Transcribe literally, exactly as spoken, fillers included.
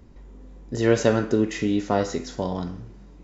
Zero seven two three five six four one